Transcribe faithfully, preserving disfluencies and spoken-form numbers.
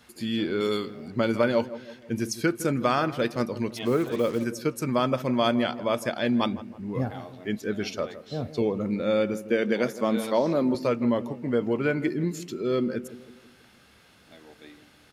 Die, äh, ich meine, es waren ja auch, wenn es jetzt vierzehn waren, vielleicht waren es auch nur zwölf, oder wenn es jetzt vierzehn waren, davon waren ja, war es ja ein Mann nur, ja. den es erwischt hat. Ja. So, dann äh, das, der, der Rest waren Frauen, dann musst du halt nur mal gucken, wer wurde denn geimpft. Ähm,